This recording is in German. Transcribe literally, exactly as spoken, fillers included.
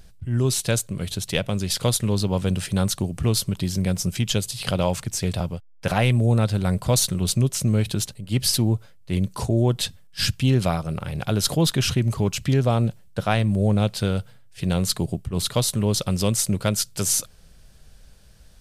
Plus testen möchtest, die App an sich ist kostenlos, aber wenn du Finanzguru Plus mit diesen ganzen Features, die ich gerade aufgezählt habe, drei Monate lang kostenlos nutzen möchtest, gibst du den Code Spielwaren ein. Alles groß geschrieben, Code Spielwaren, drei Monate Finanzguru Plus kostenlos. Ansonsten, du kannst das